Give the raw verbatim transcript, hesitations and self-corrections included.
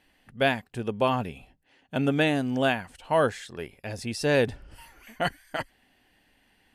back to the body, and the man laughed harshly as he said,